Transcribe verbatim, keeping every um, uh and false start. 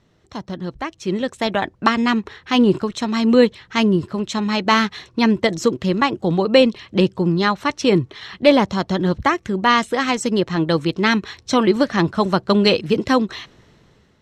Thỏa thuận hợp tác chiến lược giai đoạn ba năm hai nghìn không trăm hai mươi đến hai nghìn không trăm hai mươi ba nhằm tận dụng thế mạnh của mỗi bên để cùng nhau phát triển. Đây là thỏa thuận hợp tác thứ ba giữa hai doanh nghiệp hàng đầu Việt Nam trong lĩnh vực hàng không và công nghệ viễn thông.